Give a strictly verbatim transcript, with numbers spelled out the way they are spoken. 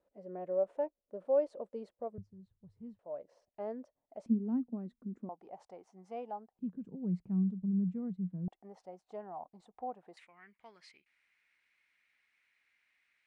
As a matter of fact, the voice of these provinces was his voice, and, as he likewise controlled the estates in Zeeland, he could always count upon a majority vote in the States General in support of his foreign policy.